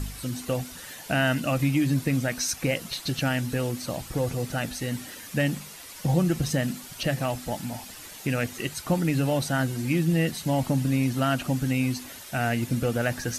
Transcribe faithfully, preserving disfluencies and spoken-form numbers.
some stuff, um, or if you're using things like Sketch to try and build sort of prototypes in, then one hundred percent check out Botmock. You know, it's, it's companies of all sizes using it, small companies, large companies. Uh, you can build Alexa